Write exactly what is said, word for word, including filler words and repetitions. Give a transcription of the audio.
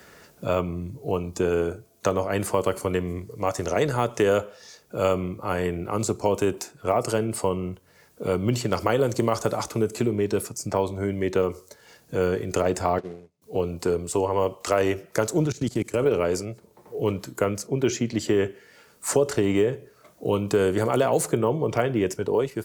Ähm, und äh, dann noch ein Vortrag von dem Martin Reinhardt, der ähm, ein unsupported Radrennen von äh, München nach Mailand gemacht hat, achthundert Kilometer, vierzehntausend Höhenmeter äh, in drei Tagen. Und ähm, so haben wir drei ganz unterschiedliche Gravelreisen und ganz unterschiedliche Vorträge. Und äh, wir haben alle aufgenommen und teilen die jetzt mit euch. Wir